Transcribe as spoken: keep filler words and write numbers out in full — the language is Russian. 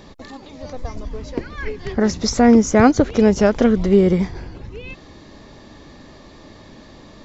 расписание сеансов в кинотеатрах двери